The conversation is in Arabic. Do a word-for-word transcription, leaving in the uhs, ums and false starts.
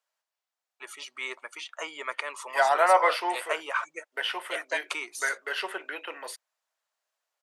مفيش بيت، مفيش اي مكان في مصر يعني انا بشوف اي حاجه بشوف البي... بشوف البيوت المصريه